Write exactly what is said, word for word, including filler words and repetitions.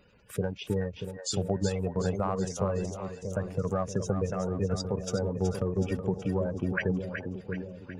finančně svobodný nebo nezávislý, tak rovná si jsem vyhrál někde ve sportce nebo v Eurojackpotu a jak už je